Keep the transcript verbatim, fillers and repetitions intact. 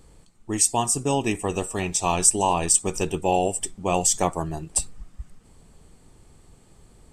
Responsibility for the franchise lies with the devolved Welsh Government.